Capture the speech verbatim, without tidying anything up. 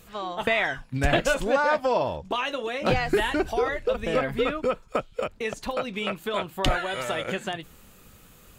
Fair. Next level. By the way, yes. that part of the interview is totally being filmed for our website, Kiss ninety.